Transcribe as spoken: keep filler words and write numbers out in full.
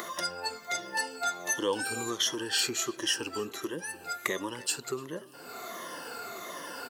রংধনু আসরের শিশু কিশোর বন্ধুরা, কেমন আছো তোমরা?